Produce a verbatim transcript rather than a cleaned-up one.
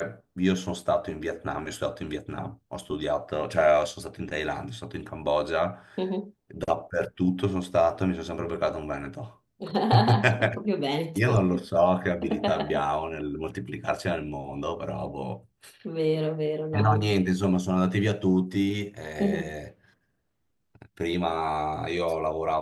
Io sono stato in Vietnam, io sono stato in Vietnam, ho studiato, cioè sono stato in Thailandia, sono stato in Cambogia, Mhm. dappertutto sono stato e mi sono sempre beccato un Veneto. Proprio Io non Veneto. lo so che abilità abbiamo nel moltiplicarci nel mondo, però boh. Vero, vero, E no, no. niente, insomma, sono andati via tutti. Mhm. E prima io lavoravo